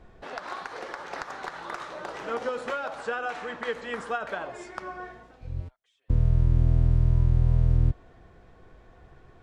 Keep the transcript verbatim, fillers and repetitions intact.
No Ghost Reps, shout out three P F D and Slap Battles.